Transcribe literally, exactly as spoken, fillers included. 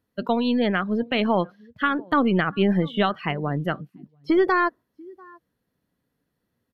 的供应链啊，或是背后它到底哪边很需要台湾这样子。其实大家